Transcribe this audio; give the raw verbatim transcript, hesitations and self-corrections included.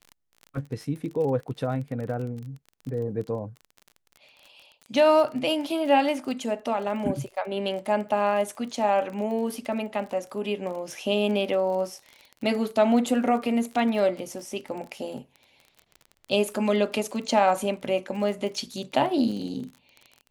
específico o escuchabas en general de, de todo? Yo de- en general escucho de toda la música. A mí me encanta escuchar música, me encanta descubrir nuevos géneros. Me gusta mucho el rock en español, eso sí, como que es como lo que escuchaba siempre como desde chiquita y,